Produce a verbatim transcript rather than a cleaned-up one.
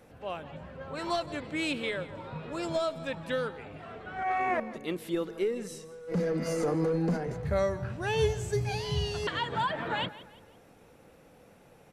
Fun. We love to be here. We love the Derby. The infield is summer night. Crazy. I love French.